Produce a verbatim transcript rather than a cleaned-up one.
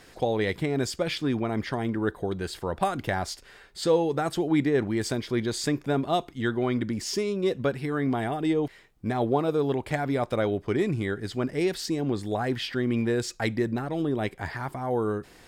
quality I can, especially when I'm trying to record this for a podcast. So that's what we did. We essentially just synced them up. You're going to be seeing it, but hearing my audio. Now, one other little caveat that I will put in here is when A F C M was live streaming this, I did not only like a half hour